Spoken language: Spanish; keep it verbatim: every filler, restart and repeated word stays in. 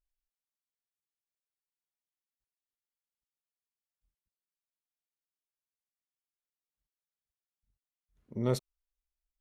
No es